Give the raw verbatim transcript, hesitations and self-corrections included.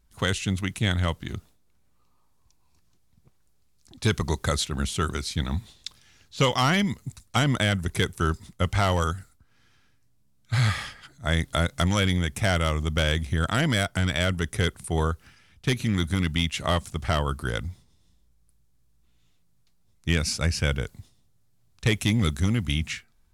questions, we can't help you. Typical customer service, you know. So I'm I'm advocate for a power. I, I I'm letting the cat out of the bag here. I'm a, an advocate for taking Laguna Beach off the power grid. Yes, I said it. Taking Laguna Beach